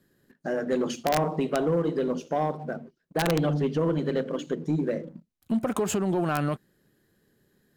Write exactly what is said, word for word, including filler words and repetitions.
eh, dello sport, i valori dello sport, dare ai nostri giovani delle prospettive. Un percorso lungo un anno.